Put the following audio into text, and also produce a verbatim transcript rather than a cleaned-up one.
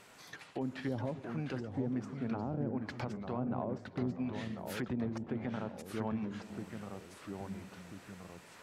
Und wir hoffen, dass wir Missionare und Pastoren ausbilden für die nächste Generation.